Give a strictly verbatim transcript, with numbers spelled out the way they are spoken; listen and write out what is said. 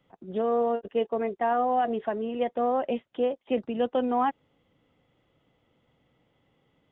Yo lo que he comentado a mi familia, todo, es que si el piloto no hace